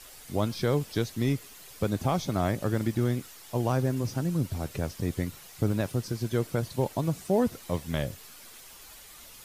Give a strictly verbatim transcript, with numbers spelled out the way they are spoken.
one show, just me. But Natasha and I are going to be doing a live Endless Honeymoon podcast taping for the Netflix Is a Joke Festival on the fourth of May.